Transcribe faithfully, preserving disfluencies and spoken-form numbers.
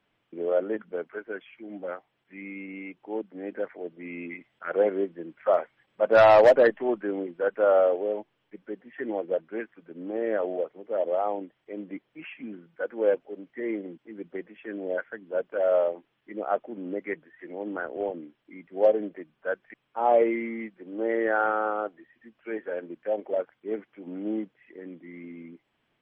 They were led by Professor Shumba, the coordinator for the Harare Region Trust. But uh, what I told them is that, uh, well, the petition was addressed to the mayor who was not around, and the issues that were contained in the petition were such that, uh, you know, I couldn't make a decision on my own. It warranted that I, the mayor, the city treasurer, and the town clerk have to meet and the